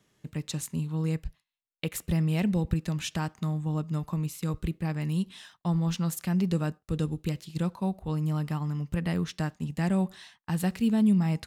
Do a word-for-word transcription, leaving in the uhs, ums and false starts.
predčasných volieb. Ex-premiér bol pritom štátnou volebnou komisiou pripravený o možnosť kandidovať po dobu piatich rokov kvôli nelegálnemu predaju štátnych darov a zakrývaniu majetku